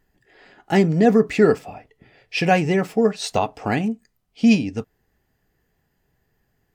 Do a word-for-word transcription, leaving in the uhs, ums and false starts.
I am never purified. Should I therefore stop praying? He, the